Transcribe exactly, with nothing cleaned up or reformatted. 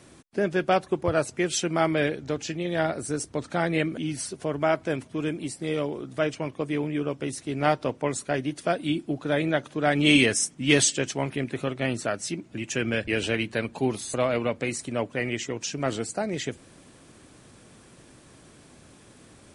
W tym wypadku po raz pierwszy mamy do czynienia ze spotkaniem i z formatem, w którym istnieją dwaj członkowie Unii Europejskiej, NATO, Polska i Litwa, i Ukraina, która nie jest jeszcze członkiem tych organizacji. Liczymy, jeżeli ten kurs proeuropejski na Ukrainie się utrzyma, że stanie się